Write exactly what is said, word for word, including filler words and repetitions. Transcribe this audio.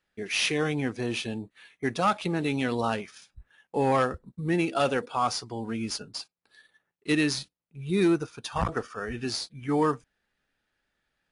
you're sharing your vision, you're documenting your life, or many other possible reasons. It is you, the photographer, it is your